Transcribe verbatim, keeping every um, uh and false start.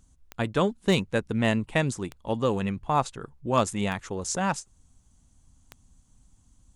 I don't think that the man Kemsley, although an imposter, was the actual assassin.